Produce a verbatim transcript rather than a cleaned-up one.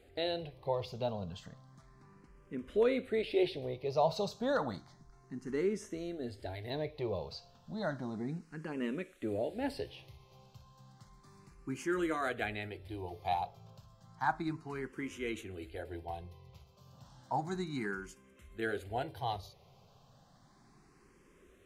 and of course the dental industry. Employee Appreciation Week is also Spirit Week, and today's theme is Dynamic Duos. We are delivering a dynamic duo message. We surely are a dynamic duo, Pat. Happy Employee Appreciation Week, everyone. Over the years, there is one constant.